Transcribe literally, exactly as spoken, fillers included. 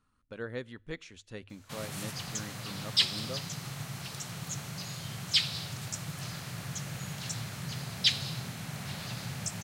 Better have your pictures taken, cried Ned, peering from an upper window.